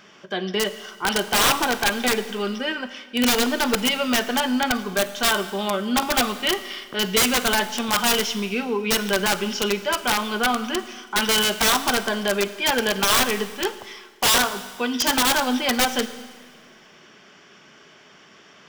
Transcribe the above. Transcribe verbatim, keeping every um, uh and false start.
தண்டு அந்த தாமரை தண்டை எடுத்துட்டு வந்து இதுல வந்து நம்ம தீபம் ஏத்தினா இன்னும் நமக்கு பெட்டரா இருக்கும், இன்னமும் நமக்கு தெய்வ கலாட்சம் மகாலட்சுமிக்கு உயர்ந்தது அப்படின்னு சொல்லிட்டு அப்புறம் அவங்கதான் வந்து அந்த தாமரை தண்டை வெட்டி அதுல நார் எடுத்து கொஞ்ச நாரை வந்து என்ன செஞ்சு